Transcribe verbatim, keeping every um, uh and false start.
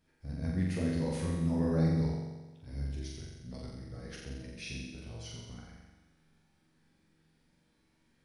Uh, and we try to offer another angle, uh, just uh, not only by explanation but also by